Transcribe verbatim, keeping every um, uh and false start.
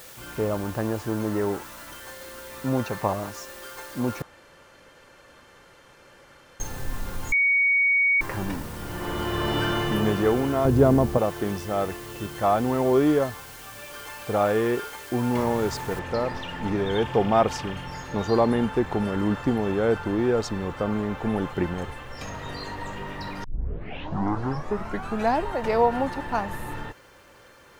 que de la montaña azul me llevo mucha paz, mucho camino. Y me llevo una llama para pensar que cada nuevo día trae un nuevo despertar y debe tomarse no solamente como el último día de tu vida, sino también como el primero. En particular me llevo mucha paz.